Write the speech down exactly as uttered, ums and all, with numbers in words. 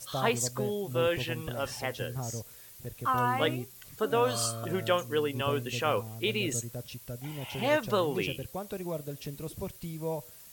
high school version of Heathers. Like, for those who don't really know the show, it is heavily